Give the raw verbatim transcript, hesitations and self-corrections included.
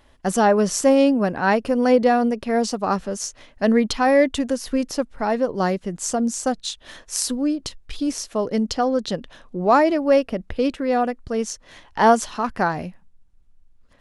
As I was saying, when I can lay down the cares of office and retire to the sweets of private life in some such sweet, peaceful, intelligent, wide-awake and patriotic place as Hawkeye.